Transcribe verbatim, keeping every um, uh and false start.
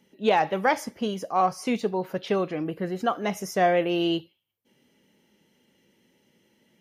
yeah, the recipes are suitable for children because it's not necessarily